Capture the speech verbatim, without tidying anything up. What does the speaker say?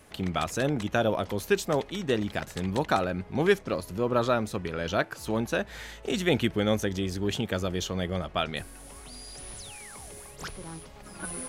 basem, gitarą akustyczną i delikatnym wokalem. Mówię wprost, wyobrażałem sobie leżak, słońce i dźwięki płynące gdzieś z głośnika zawieszonego na palmie.